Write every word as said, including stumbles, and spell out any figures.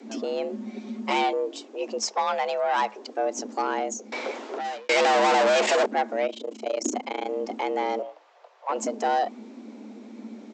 team, and you can spawn anywhere I can devote supplies, but you're going to want to wait for the preparation phase to end, and then once it does,